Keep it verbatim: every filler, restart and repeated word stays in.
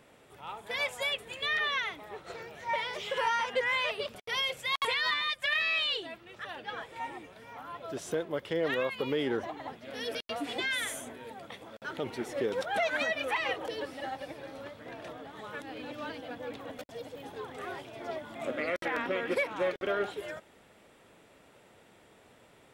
two sixty-nine! Just sent my camera off the meter. I'm just kidding. Exhibitors.